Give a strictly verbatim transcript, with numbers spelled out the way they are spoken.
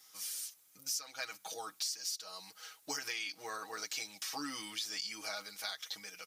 some kind of court system where they where where the king proves that you have in fact committed a